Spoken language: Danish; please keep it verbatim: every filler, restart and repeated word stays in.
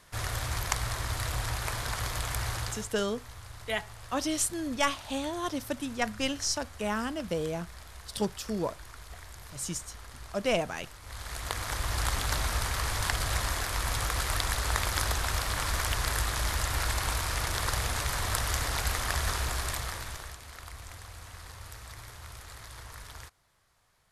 til stede. Ja. Og det er sådan, jeg hader det, fordi jeg vil så gerne være struktur fascist. Og det er jeg bare ikke.